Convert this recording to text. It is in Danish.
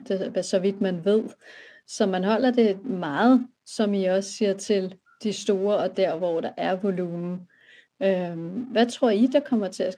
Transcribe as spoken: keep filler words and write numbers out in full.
det hvad så vidt man ved. Så man holder det meget, som I også siger, til de store og der, hvor der er volumen. Øhm, hvad tror I, der kommer til at